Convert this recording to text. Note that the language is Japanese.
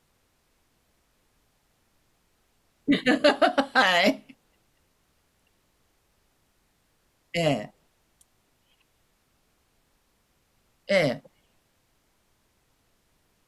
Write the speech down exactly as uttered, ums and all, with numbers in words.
はい。ええ、ええ。